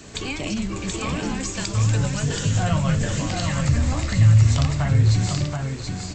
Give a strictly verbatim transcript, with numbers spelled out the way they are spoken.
Okay. I don't like that one. I don't like that one. Sometimes it's just, sometimes it's just.